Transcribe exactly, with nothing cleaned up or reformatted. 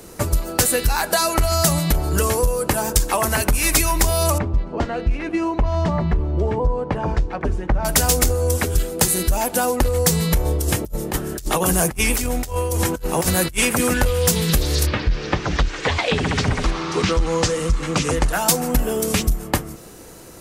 Say God down low, loader. I wanna give you more, I wanna give you more water. I say God down low, say God down low. I wanna give you more, I wanna give you low. Hey, go down low, get down low.